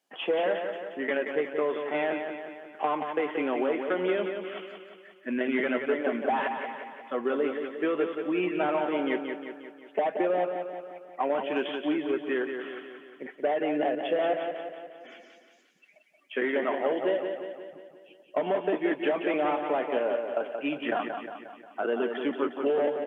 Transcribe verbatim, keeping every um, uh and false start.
chair. You're going to take those hands, palms facing away from you, and then you're going to bring them back. So really feel the squeeze not only in your scapula. I want you to squeeze with your, expanding that chest. So you're going to hold it, almost as you're jumping off like a, a ski jump. Uh, they look super cool.